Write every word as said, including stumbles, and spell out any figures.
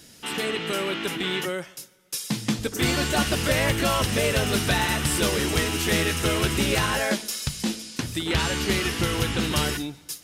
Traded fur with the beaver. The beaver thought the bear coat made him look bad, so he went and traded fur with the otter. The otter traded fur with the marten.